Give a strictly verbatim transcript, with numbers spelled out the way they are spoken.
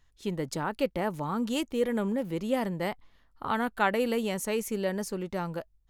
இந்த ஜாக்கெட்ட வாங்கியே தீரணும்னு வெறியா இருந்தேன், ஆனா கடையில என் சைஸ் இல்லன்னு சொல்லிட்டாங்க.